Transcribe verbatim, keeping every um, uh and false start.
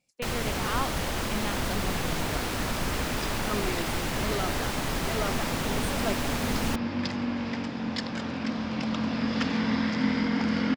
figured it out, and that's something I'm going to work on. Amazing. I love that. I love that. And this is like